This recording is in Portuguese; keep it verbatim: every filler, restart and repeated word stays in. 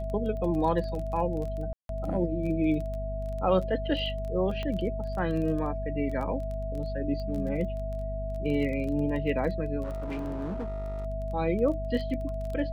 pública, eu moro em São Paulo, aqui na capital, e eu até eu cheguei a passar em uma federal, eu não saí do ensino médio, em Minas Gerais, mas eu acabei não indo. Aí eu decidi prestar